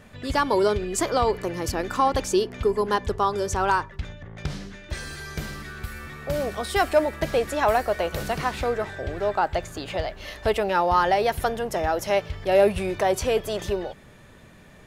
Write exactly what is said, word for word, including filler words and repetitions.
依家無論唔識路定係想 call 的士 ，Google Map 都幫到手啦。嗯，我輸入咗目的地之後咧，個地圖即刻 show 咗好多架的士出嚟。佢仲有話咧，一分鐘就有車，又有預計車資添喎。